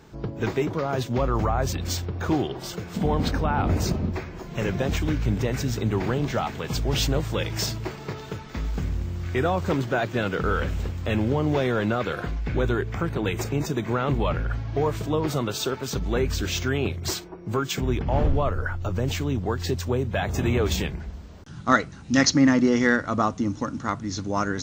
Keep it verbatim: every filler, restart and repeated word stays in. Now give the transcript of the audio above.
The vaporized water rises, cools, forms clouds, and eventually condenses into rain droplets or snowflakes. It all comes back down to Earth, and one way or another, whether it percolates into the groundwater or flows on the surface of lakes or streams, virtually all water eventually works its way back to the ocean. All right, next main idea here about the important properties of water is